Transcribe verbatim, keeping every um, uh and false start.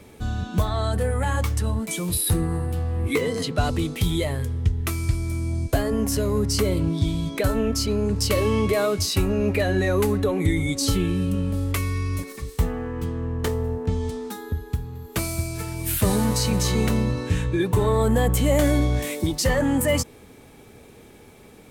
Moderato 中速约七八 B P M， 伴奏建议钢琴前调情感流动语气，风轻轻掠过那天，你站在